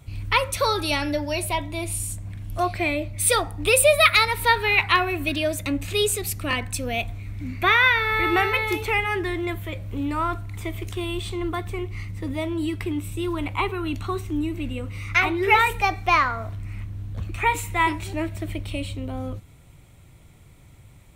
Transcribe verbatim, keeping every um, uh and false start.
I told you I'm the worst at this. Okay. So, this is the Anna Favre Hour videos, and please subscribe to it. Bye! Remember to turn on the notif notification button so then you can see whenever we post a new video. And, and press like, the bell. Press that notification bell.